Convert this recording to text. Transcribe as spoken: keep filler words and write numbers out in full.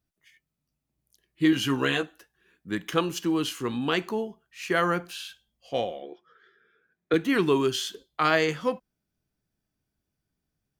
Here's a rant that comes to us from Michael Sheriffs Hall. Uh, Dear Lewis, I hope